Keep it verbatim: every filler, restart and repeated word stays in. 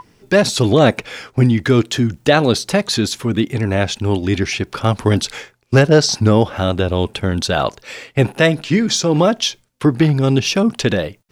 Best of luck when you go to Dallas, Texas for the International Leadership Conference. Let us know how that all turns out. And thank you so much for being on the show today.